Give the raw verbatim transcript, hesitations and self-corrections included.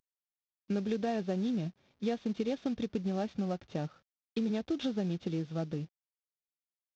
Наблюдая за ними, я с интересом приподнялась на локтях, и меня тут же заметили из воды.